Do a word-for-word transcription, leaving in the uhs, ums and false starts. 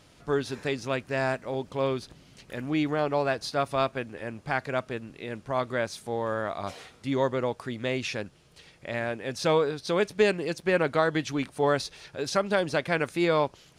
and things like that, old clothes. And we round all that stuff up and, and pack it up in, in progress for uh, deorbital cremation. And and so so it's been it's been a garbage week for us. Uh, sometimes I kind of feel